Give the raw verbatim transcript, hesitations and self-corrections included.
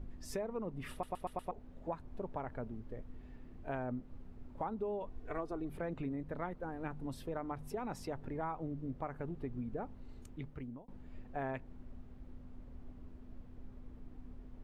servono di fa fa fa quattro paracadute. Um, quando Rosalind Franklin entrerà in atmosfera marziana si aprirà un, un paracadute guida, il primo, eh,